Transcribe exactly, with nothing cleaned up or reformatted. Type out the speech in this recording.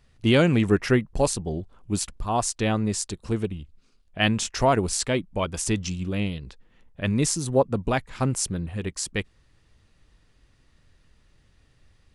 The only retreat possible was to pass down this declivity, and try to escape by the sedgy land, and this is what the Black Huntsman had expected.